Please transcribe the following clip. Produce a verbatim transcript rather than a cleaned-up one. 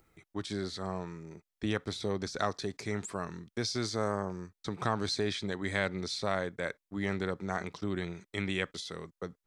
which is um the episode this outtake came from. This is um some conversation that we had on the side that we ended up not including in the episode, but